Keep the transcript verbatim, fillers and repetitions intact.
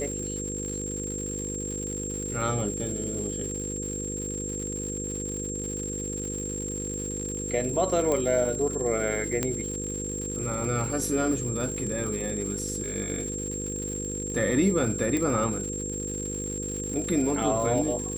عمل فيلم ميدو مشاكل. كان بطل ولا دور جانبي؟ انا انا حاسس ان انا مش متاكد قوي يعني، بس آه، تقريبا تقريبا عمل. ممكن برضه اه فاهمني.